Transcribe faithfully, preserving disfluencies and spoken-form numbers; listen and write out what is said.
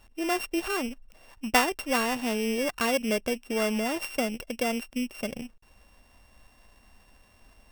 You must be hung. But while hanging you, I admit that you are more sinned against than sinning.